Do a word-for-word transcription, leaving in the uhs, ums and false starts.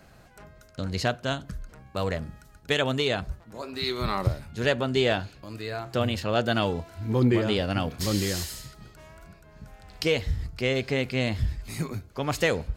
Doncs dissabte veurem. Pere, bon dia. Bon dia i bona hora. Josep, bon dia. Bon dia. Toni, saludat de nou. Bon dia. Bon dia, de nou. Bon dia. Què? Què, què, què? Com esteu?